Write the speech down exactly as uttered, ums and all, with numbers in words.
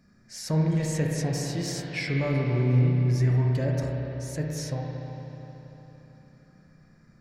cent mille sept cent six chemin de Brunet, zéro quatre, sept cents.